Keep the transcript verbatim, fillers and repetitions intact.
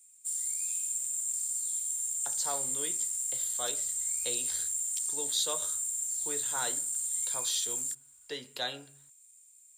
Atalnwyd, effaith, eich, glywsoch, hwyrhau, calsiwm, deugain,